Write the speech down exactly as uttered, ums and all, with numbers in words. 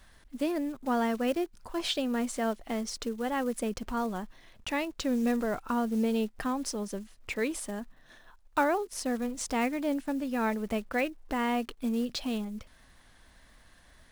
Then, while I waited, questioning myself as to what I would say to Paula, trying to remember all the many counsels of Teresa, our old servant staggered in from the yard with a great bag in each hand.